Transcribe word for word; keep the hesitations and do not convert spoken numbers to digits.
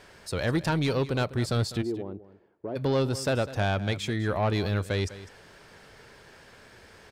So every time you open up PreSonus Studio One, right below the Setup tab, make sure your audio interface